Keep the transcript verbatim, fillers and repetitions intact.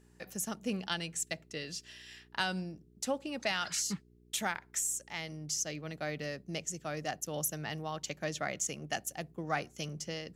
for something unexpected. Um, talking about tracks, and so you want to go to Mexico, that's awesome. And while Checo's racing, that's a great thing to